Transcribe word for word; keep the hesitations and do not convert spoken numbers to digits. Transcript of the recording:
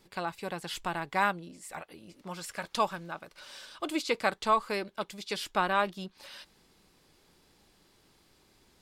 kalafiora ze szparagami, z, może z karczochem nawet. Oczywiście karczochy, oczywiście szparagi.